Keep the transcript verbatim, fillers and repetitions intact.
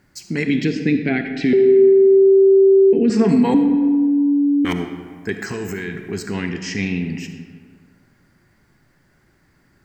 Maybe just think back to what was the moment that COVID was going to change